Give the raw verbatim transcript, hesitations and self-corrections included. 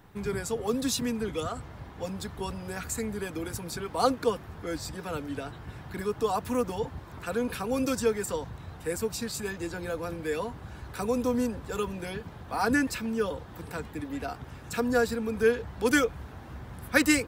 전에서 원주 시민들과 원주권 내 학생들의 노래 솜씨를 마음껏 보여주시기 바랍니다. 그리고 또 앞으로도 다른 강원도 지역에서 계속 실시될 예정이라고 하는데요. 강원도민 여러분들 많은 참여 부탁드립니다. 참여하시는 분들 모두 화이팅!